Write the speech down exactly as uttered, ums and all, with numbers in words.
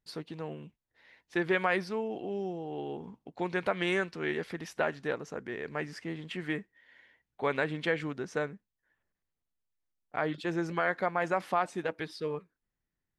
Só que não. Você vê mais o, o, o contentamento e a felicidade dela, sabe? É mais isso que a gente vê quando a gente ajuda, sabe? A gente às vezes marca mais a face da pessoa.